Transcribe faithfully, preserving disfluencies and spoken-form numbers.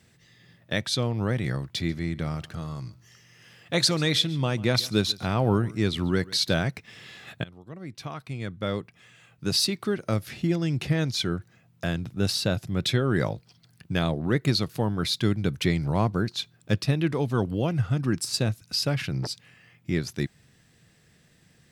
X Zone Radio T V dot com. Exonation, my guest this hour is Rick Stack, and we're going to be talking about the secret of healing cancer and the Seth material. Now, Rick is a former student of Jane Roberts, attended over one hundred Seth sessions. He is the